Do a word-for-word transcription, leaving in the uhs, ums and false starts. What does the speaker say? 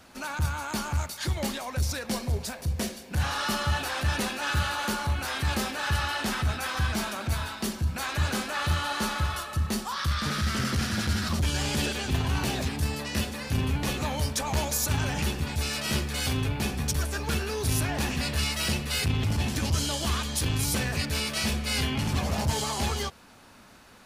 Now, come on, y'all, let's say it one more time.